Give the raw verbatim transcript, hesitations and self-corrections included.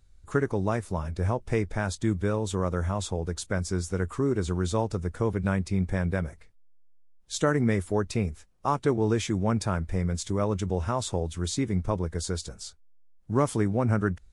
Critical Lifeline to help pay past due bills or other household expenses that accrued as a result of the COVID nineteen pandemic. Starting May fourteenth, Okta will issue one-time payments to eligible households receiving public assistance. Roughly one hundred